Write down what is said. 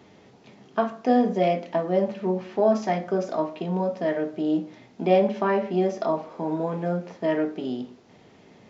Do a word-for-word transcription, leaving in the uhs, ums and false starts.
After that I went through four cycles of chemotherapy, then five years of hormonal therapy.